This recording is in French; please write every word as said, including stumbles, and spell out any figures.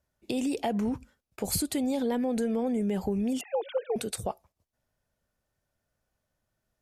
Elie Aboud pour soutenir l'amendement numéro mille cent trente-trois.